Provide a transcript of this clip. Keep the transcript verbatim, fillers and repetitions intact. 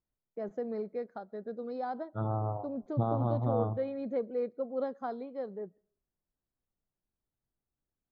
कैसे मिलके खाते थे, तुम्हें याद है? हाँ तुम तो, हाँ तुम हाँ तो छोड़ते हाँ। ही नहीं थे, प्लेट को पूरा खाली कर देते।